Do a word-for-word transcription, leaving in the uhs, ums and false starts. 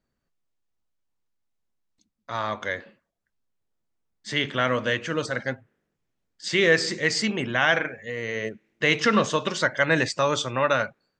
Ah, ok. Sí, claro. De hecho, los argentinos. Sí, es, es similar. eh, de hecho, nosotros acá en el estado de Sonora.